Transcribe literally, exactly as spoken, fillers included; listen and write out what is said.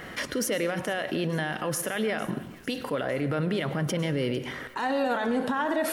Tu sei arrivata in Australia piccola, eri bambina, quanti anni avevi? Allora, mio padre